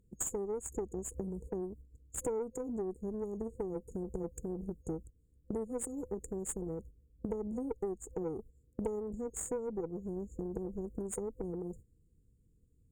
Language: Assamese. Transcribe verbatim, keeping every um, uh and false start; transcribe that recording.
স্টেটাস অনুসৰি ষ্টৰীটেল দীৰ্ঘম্যাদী সুৰক্ষাৰ তথ্যৰ ভিত্তিত দুহেজাৰ ওঠৰ চনত ডব্লিউ এইচ অ'ই বেংভেক্সিয়াৰ ব্যৱহাৰৰ সন্দৰ্ভত নিজৰ পৰামৰ্শ